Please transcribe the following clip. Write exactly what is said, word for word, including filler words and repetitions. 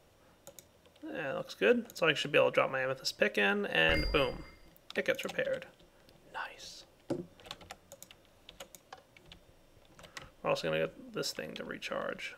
Yeah, looks good. So I should be able to drop my amethyst pick in, and boom, it gets repaired. Nice. We're also going to get this thing to recharge.